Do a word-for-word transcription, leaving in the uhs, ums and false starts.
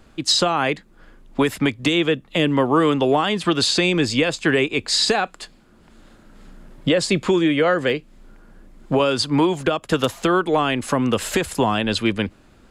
side with McDavid and Maroon. The lines were the same as yesterday, except Jesse Puljujärvi was moved up to the third line from the fifth line, as we've been